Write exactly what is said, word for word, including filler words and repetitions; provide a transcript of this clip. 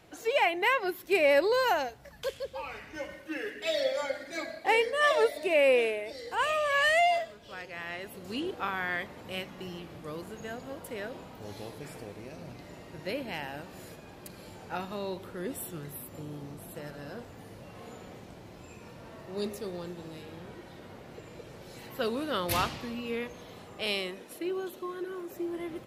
She ain't never scared. Look. I ain't never scared. Hey, I ain't never scared. Ain't never scared. All right. Right, guys, we are at the Roosevelt Hotel. Rodolfo Studio. They have a whole Christmas theme set up. Winter Wonderland. So we're gonna walk through here and see what's going on. See what everything.